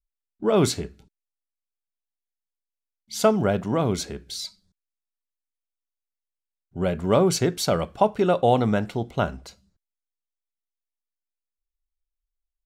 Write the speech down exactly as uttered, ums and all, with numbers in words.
Rosehip. Some red rosehips. Red rosehips are a popular ornamental plant.